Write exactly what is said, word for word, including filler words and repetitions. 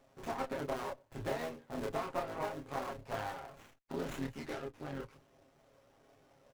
talking about today on the Talk on Your Own podcast. Listen, if you got a plan